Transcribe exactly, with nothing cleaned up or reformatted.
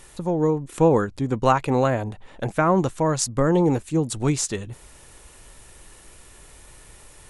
Percival rode forward through the blackened land, and found the forest burning and the fields wasted.